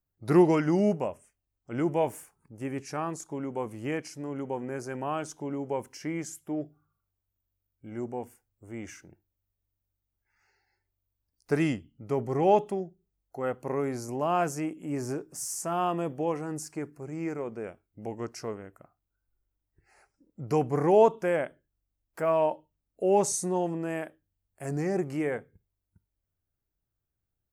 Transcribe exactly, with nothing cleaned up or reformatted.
Drugo, ljubav. Ljubav djevičansku, ljubav vječnu, ljubav nezemaljsku, ljubav čistu, ljubav višnju. Tri, dobrotu koja proizlazi iz same božanske prirode Boga čovjeka. Dobrote kao osnovne energije